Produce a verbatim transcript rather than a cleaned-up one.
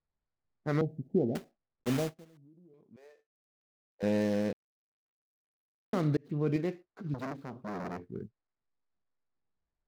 Hemen tutuyorlar. Ondan sonra geliyor ve eee andaki varile kılıcını saplıyorlar böyle.